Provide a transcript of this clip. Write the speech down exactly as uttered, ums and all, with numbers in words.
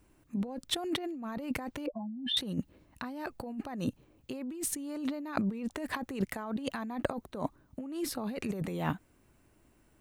ᱵᱚᱪᱪᱚᱱ ᱨᱮᱱ ᱢᱟᱨᱮ ᱜᱟᱛᱮ ᱚᱢᱚᱨ ᱥᱤᱝ ᱟᱭᱟᱜ company A B C L ᱨᱮᱱᱟᱜ ᱵᱤᱨᱛᱷᱟᱹ ᱠᱷᱟᱹᱛᱤᱨ ᱠᱟᱹᱣᱰᱤ ᱟᱱᱟᱴ ᱚᱠᱛᱚ ᱩᱱᱤᱭ ᱥᱚᱦᱮᱫ ᱞᱮᱫᱮᱭᱟ ᱾